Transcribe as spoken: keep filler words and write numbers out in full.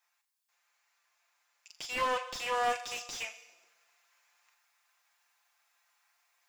Кио Кио Кики.